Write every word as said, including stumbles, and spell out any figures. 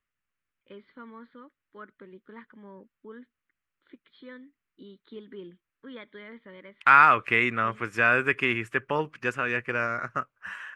Es famoso por películas como Pulp Fiction y Kill Bill. Uy, ya tú debes saber eso. Ah, ok, no, pues ya desde que dijiste Pulp ya sabía que era